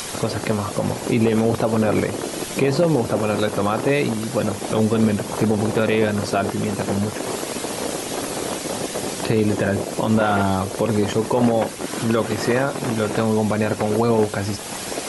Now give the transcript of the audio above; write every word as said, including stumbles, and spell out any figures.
cosas que más como. Y le me gusta ponerle queso, me gusta ponerle tomate y bueno, algún condimento, tipo un poquito de orégano, sal, pimienta, con mucho. Sí, literal. Onda, porque yo como lo que sea, lo tengo que acompañar con huevo casi